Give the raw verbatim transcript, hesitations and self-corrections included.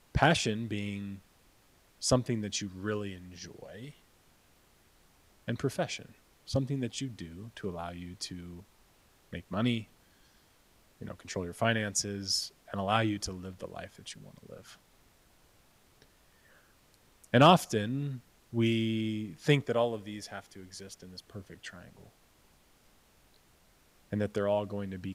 passion being something that you really enjoy, and profession, something that you do to allow you to make money, you know, control your finances, and allow you to live the life that you want to live. And often we think that all of these have to exist in this perfect triangle, and that they're all going to be